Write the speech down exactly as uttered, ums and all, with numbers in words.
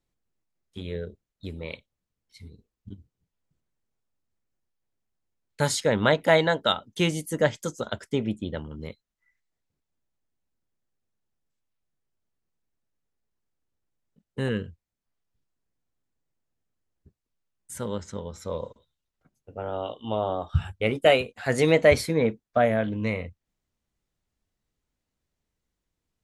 ていう夢、趣味。確かに毎回なんか休日が一つのアクティビティだもんね。うん。そうそうそう。だから、まあ、やりたい、始めたい趣味いっぱいあるね。